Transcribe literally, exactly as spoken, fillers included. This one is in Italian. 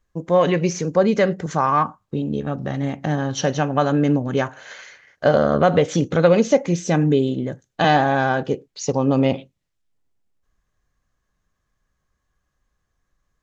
un po', li ho visti un po' di tempo fa, quindi va bene, eh, cioè diciamo vado a memoria. Eh, vabbè, sì, il protagonista è Christian Bale, eh, che secondo me